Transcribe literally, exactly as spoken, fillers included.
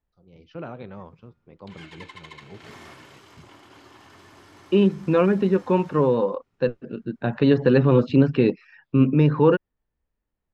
Ni ahí. Yo la verdad que no, yo me compro el teléfono que me gusta. Y normalmente yo compro te- aquellos teléfonos chinos que m- mejor